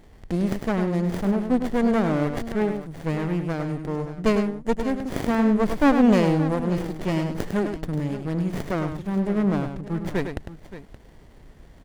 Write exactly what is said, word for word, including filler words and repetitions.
These fragments, some of which were large, proved very valuable, though the total sum was far below what Mister Jenks hoped to make when he started on the remarkable trip.